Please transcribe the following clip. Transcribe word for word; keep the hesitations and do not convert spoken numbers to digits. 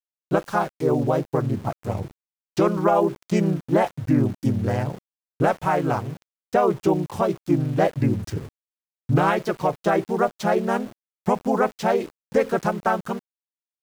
และคาดเอวไว้ปรนนิบัติเราจนเรากินและดื่มอิ่มแล้วและภายหลังเจ้าจงค่อยกินและดื่มเถิดนายจะขอบใจผู้รับใช้นั้นเพราะผู้รับใช้ได้กระทำตามค